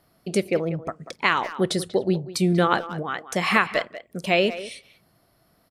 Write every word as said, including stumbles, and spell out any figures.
to feeling burnt out, which is what we do not want to happen. Okay.